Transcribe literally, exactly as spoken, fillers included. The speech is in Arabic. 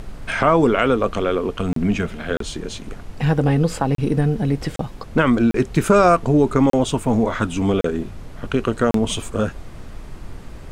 حاول على الأقل على الأقل ندمجها في الحياة السياسية. هذا ما ينص عليه إذن الاتفاق. نعم، الاتفاق هو كما وصفه أحد زملائي، حقيقة كان وصف